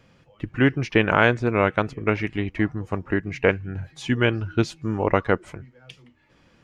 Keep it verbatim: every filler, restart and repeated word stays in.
Die Blüten stehen einzeln oder ganz unterschiedliche Typen von Blütenständen, Zymen, Rispen oder Köpfen.